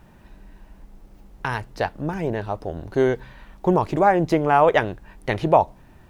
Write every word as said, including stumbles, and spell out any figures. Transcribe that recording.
อาจจะไม่นะครับผมคือคุณหมอคิดว่าจริงๆแล้วอย่างอย่างที่บอก